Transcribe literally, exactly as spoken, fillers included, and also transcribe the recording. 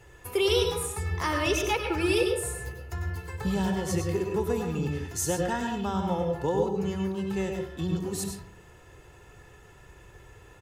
Streets, a víš, jak víc? Ja ne zeker povej mi, zakaj imamo po dnevnike in usp...